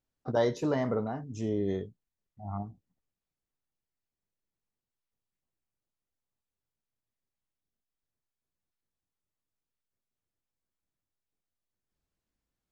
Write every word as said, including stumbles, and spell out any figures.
Daí te lembra, né? De. Aham.